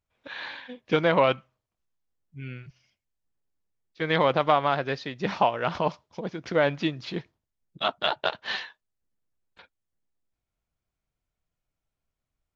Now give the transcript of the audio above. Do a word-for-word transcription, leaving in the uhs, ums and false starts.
就那会儿，嗯，就那会儿他爸妈还在睡觉，然后我就突然进去。